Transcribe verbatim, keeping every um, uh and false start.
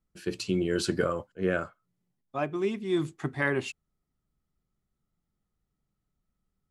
fifteen years ago. Yeah. Well, I believe you've prepared a